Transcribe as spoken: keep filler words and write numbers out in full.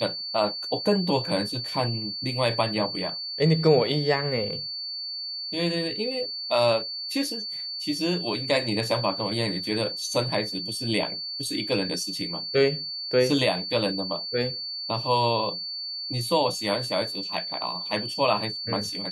呃呃，我更多可能是看另外一半要不要。哎，你跟我一样哎。对对对，因为呃，其实其实我应该你的想法跟我一样，你觉得生孩子不是两不是一个人的事情嘛，对对是两个人的嘛。对，然后你说我喜欢小孩子还还啊还不错啦，还蛮嗯。喜欢。